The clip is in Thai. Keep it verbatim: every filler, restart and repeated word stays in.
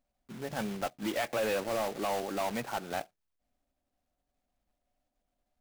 ไม่ทันแบบรีแอคอะไรเลยเพราะเราเราเราไม่ทันแล้ว